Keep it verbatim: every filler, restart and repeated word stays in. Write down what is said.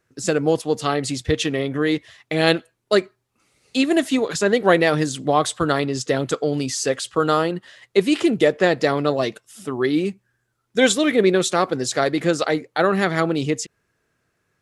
said it multiple times. He's pitching angry. And like, even if you, because I think right now his walks per nine is down to only six per nine. If he can get that down to like three, there's literally going to be no stopping this guy, because I, I don't have how many hits